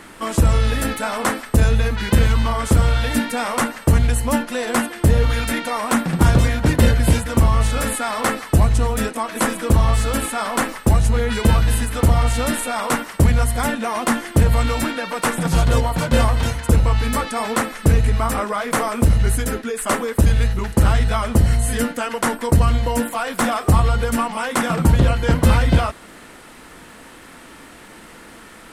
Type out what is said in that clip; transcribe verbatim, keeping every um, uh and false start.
Town. Tell them prepare Marshall in town. When the smoke clears, they will be gone. I will be there, this is the Marshall sound. Watch how you talk, this is the Marshall sound. Watch where you want, this is the Marshall sound. We not Skylark, never know, we never touch the shadow of the dark. Step up in my town, making my arrival. They see the place I wave till it look tidal. Same time I cook up and about five y'all. All of them are my y'all, me and them idol.